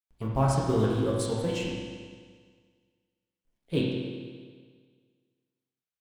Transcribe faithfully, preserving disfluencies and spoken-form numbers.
Impossibility of solvation. eight.